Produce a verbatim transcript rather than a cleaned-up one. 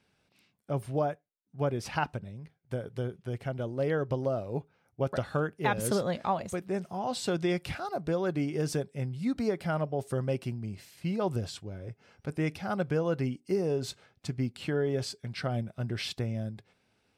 of what what is happening, the the the kind of layer below what right. the hurt is. Absolutely, always. But then also the accountability isn't, and you be accountable for making me feel this way, but the accountability is to be curious and try and understand